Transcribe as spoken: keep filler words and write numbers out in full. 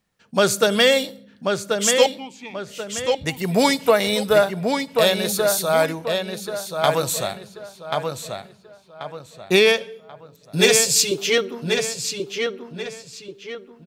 Mas também, mas também, estou consciente mas também estou de que muito ainda, de que muito é, ainda necessário, muito é necessário avançar, é necessário avançar, avançar. E nesse sentido, nesse sentido, nesse sentido,